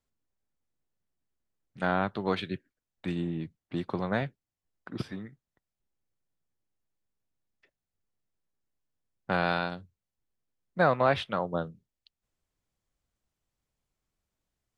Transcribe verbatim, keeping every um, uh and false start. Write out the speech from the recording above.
Ah, tu gosta de, de pícola, né? Sim. Ah, não, não acho não, mano.